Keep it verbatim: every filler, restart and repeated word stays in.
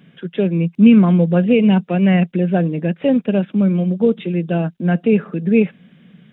v Črni nimamo bazena, pa ne plezalnega centra, smo jim omogočili, da na teh dveh